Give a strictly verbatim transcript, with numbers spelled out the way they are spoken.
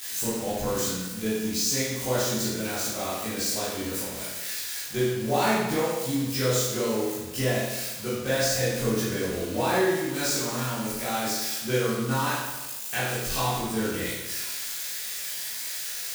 football person that these same questions have been asked about in a slightly different way. That why don't you just go get the best head coach available? Why are you messing around with guys that are not at the top of their game?